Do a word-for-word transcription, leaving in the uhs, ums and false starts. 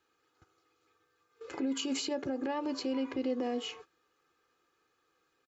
включи все программы телепередач